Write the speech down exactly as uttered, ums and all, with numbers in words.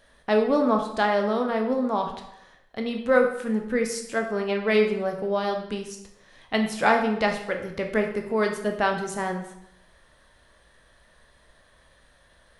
I will not die alone, I will not. And he broke from the priest, struggling and raving like a wild beast, and striving desperately to break the cords that bound his hands.